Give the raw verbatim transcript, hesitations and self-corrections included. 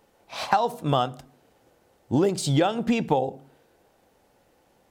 Health Month links young people